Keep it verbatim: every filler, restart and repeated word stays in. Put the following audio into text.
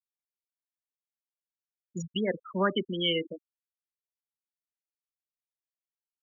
Сбер, хватит мне это.